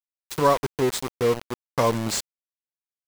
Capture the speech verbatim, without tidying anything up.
throughout the course of the film becomes